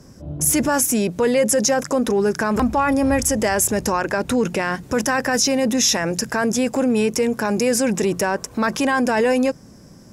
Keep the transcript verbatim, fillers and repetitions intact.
Sipas tij, policia gjatë kontrollit kanë parë një Mercedes me targa turke. Për ta ka qenë dyshemt, kanë ndjekur mjetin, kanë ndezur dritat, makina ndaloi një